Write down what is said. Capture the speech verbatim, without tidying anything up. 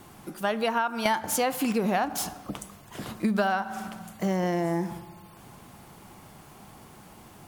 weil wir haben ja sehr viel gehört über, äh,